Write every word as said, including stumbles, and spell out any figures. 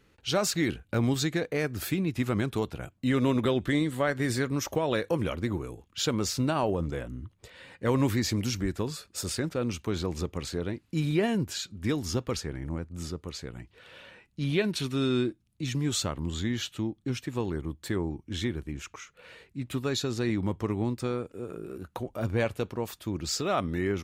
Já a seguir, a música é definitivamente outra. E o Nuno Galopim vai dizer-nos qual é, ou melhor, digo eu, chama-se Now and Then. É o novíssimo dos Beatles, sessenta anos depois de eles aparecerem, e antes deles aparecerem, não é de desaparecerem. E antes de esmiuçarmos isto, eu estive a ler o teu giradiscos e tu deixas aí uma pergunta uh, aberta para o futuro. Será mesmo